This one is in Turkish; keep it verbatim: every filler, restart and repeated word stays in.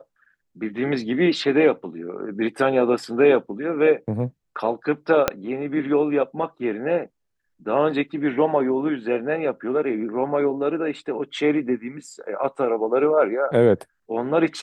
bildiğimiz gibi şeyde yapılıyor. Britanya adasında yapılıyor ve Hı hı. kalkıp da yeni bir yol yapmak yerine daha önceki bir Roma yolu üzerinden yapıyorlar. E, Roma yolları da işte o Chery dediğimiz e, at arabaları var ya, Evet. onlar için